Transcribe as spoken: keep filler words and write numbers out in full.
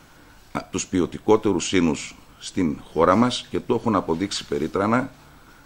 τους ποιοτικότερους ίνους στην χώρα μας και το έχουν αποδείξει περίτρανα